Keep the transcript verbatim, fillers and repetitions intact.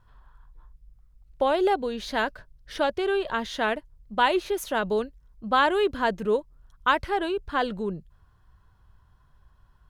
পয়লা বৈশাখ, সতেরোই আষাঢ়, বাইশে শ্রাবণ, বারোই ভাদ্র, আঠারোই ফাল্গুন।